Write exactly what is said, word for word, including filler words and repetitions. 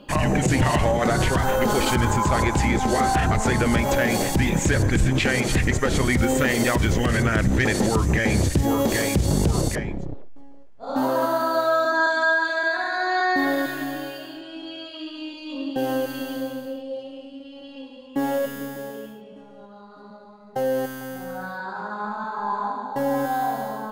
You can see how hard I try to push it in society is why I say to maintain the acceptance and change, especially the same. Y'all just learning I invented word games, word games, word games.